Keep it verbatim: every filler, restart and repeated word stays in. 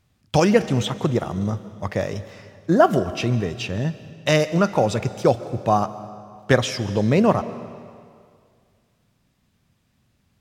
toglierti un sacco di RAM, ok? La voce invece è una cosa che ti occupa per assurdo meno RAM.